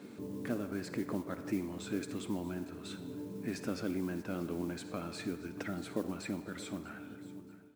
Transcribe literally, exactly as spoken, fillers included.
Cada vez que compartimos estos momentos, estás alimentando un espacio de transformación personal.